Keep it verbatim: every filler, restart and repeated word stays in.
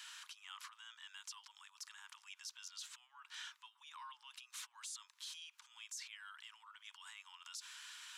looking out for them, and that's ultimately what's going to have to lead this business forward. But we are looking for some key points here in order to be able to hang on to this.